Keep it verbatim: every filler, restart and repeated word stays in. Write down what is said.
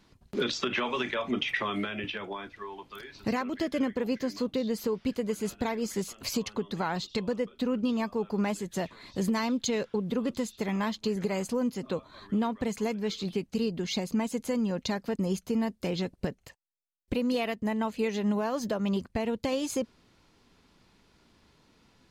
Работата на правителството е да се опита да се справи с всичко това. Ще бъдат трудни няколко месеца. Знаем, че от другата страна ще изгрее слънцето, но през следващите три до шест месеца ни очакват наистина тежък път. Премиерът на Нов Южен Уелс Доминик Перотей се